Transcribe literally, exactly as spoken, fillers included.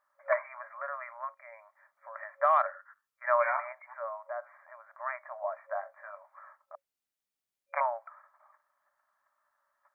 that he was literally looking for his daughter. You know what I mean? So that's it was great to watch that too. So